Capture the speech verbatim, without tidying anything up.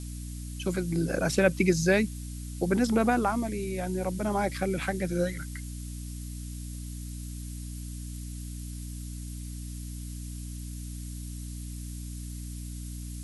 شوف الاسئله بتيجي ازاي. وبالنسبه بقى للعملي يعني ربنا معاك، خلي الحاجه تدعي لك.